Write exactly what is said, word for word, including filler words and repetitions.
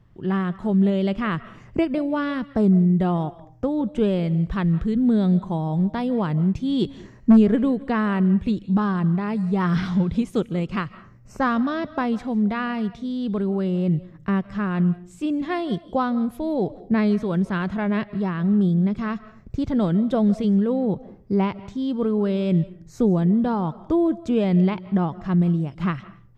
ตุลาคมเลยแหละค่ะเรียกได้ว่าเป็นดอกตู้เจนพันธุ์พื้นเมืองของไต้หวันที่มีฤดูกาลผลิบานได้ยาวที่สุดเลยค่ะสามารถไปชมได้ที่บริเวณอาคารซินไห่กวางฟู่ในสวนสาธารณะหยางหมิงนะคะที่ถนนจงซิงลู่และที่บริเวณสวนดอกตู้เจียนและดอกคาเมเลียค่ะ